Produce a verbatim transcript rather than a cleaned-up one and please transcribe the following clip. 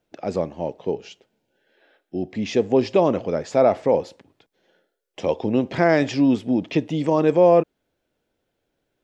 از آنها کشت. او پیش وجدان خودش سرافراز بود. تا کنون پنج روز بود که دیوانه‌وار